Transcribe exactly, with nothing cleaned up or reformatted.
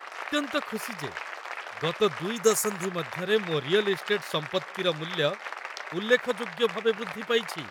ଅତ୍ୟନ୍ତ ଖୁସି ଯେ ଗତ ଦୁଇ ଦଶନ୍ଧି ମଧ୍ୟରେ ମୋ ରିଅଲ୍ ଇଷ୍ଟେଟ୍ ସମ୍ପତ୍ତିର ମୂଲ୍ୟ ଉଲ୍ଲେଖଯୋଗ୍ୟ ଭାବେ ବୃଦ୍ଧି ପାଇଛି।